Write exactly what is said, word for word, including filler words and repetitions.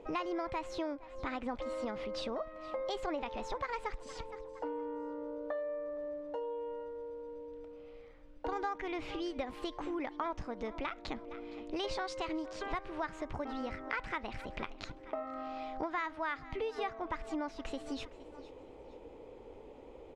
l'alimentation, par exemple ici en fluide chaud, et son évacuation par la sortie. Pendant que le fluide s'écoule entre deux plaques, l'échange thermique va pouvoir se produire à travers ces plaques. On va avoir plusieurs compartiments successifs